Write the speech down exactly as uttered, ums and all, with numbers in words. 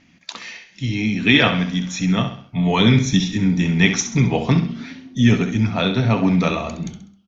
Die Rea-Mediziner wollen sich in den nächsten Wochen ihre Inhalte herunterladen.